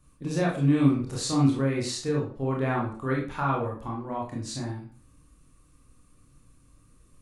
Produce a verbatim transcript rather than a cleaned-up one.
It is afternoon, but the sun's rays still pour down with great power upon rock and sand.